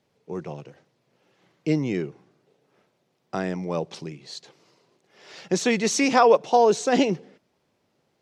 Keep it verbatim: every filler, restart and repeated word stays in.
or daughter. In you, I am well pleased. And so you just see how what Paul is saying,